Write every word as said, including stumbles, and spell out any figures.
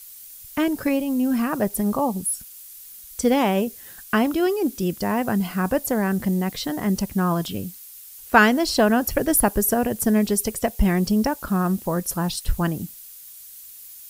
and creating new habits and goals. Today, I'm doing a deep dive on habits around connection and technology. Find the show notes for this episode at synergistic step parenting dot com forward slash twenty.